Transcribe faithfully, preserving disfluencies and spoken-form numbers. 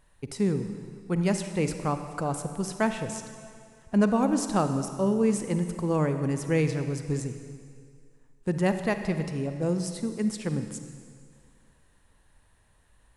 Too, when yesterday's crop of gossip was freshest, and the barber's tongue was always in its glory when his razor was busy. The deft activity of those two instruments